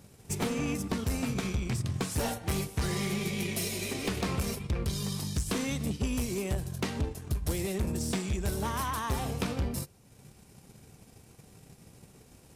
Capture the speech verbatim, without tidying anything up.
Please, please set me free. Sitting here, waiting to see the light.